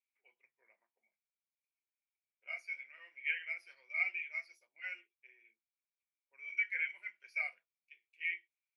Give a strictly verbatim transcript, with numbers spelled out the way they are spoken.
otros programas como este. Gracias de nuevo, Miguel, gracias, Odali, gracias, Samuel. Eh, ¿Por dónde queremos empezar? ¿Qué, qué,